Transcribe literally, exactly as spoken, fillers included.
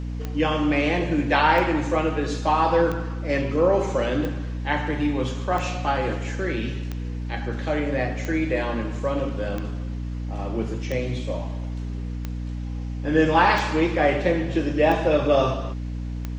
young man who died in front of his father and girlfriend after he was crushed by a tree, after cutting that tree down in front of them uh, with a chainsaw. And then last week I attended to the death of a